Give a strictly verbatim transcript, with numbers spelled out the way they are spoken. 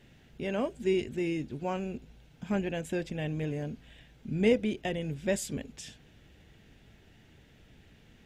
You know, the, the one hundred thirty-nine million may be an investment